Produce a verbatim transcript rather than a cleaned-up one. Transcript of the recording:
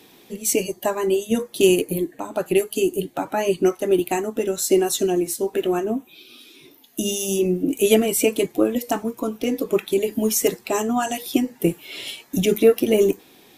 países estaban ellos que el Papa, creo que el Papa es norteamericano, pero se nacionalizó peruano. Y ella me decía que el pueblo está muy contento porque él es muy cercano a la gente. Y yo creo que la